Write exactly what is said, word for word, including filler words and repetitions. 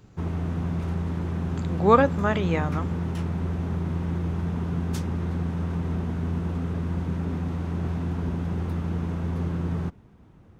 город марьяна.